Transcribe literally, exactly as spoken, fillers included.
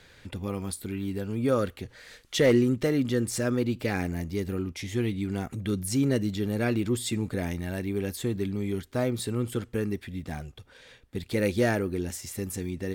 Paolo Mastroili da New York. C'è l'intelligence americana dietro all'uccisione di una dozzina di generali russi in Ucraina. La rivelazione del New York Times non sorprende più di tanto, perché era chiaro che l'assistenza militare